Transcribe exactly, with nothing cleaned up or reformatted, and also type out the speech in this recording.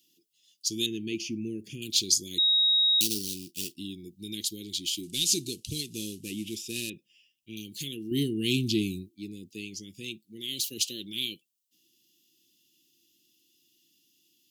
So then it makes you more conscious, like another one in the next weddings you shoot. That's a good point, though, that you just said, um, kind of rearranging, you know, things. And I think when I was first starting out,